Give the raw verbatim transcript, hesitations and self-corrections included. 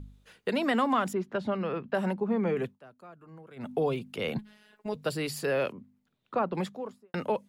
Ja nimenomaan siis tässä on, tähän niin kuin hymyilyttää, kaadun nurin oikein. Mutta siis kaatumiskurssien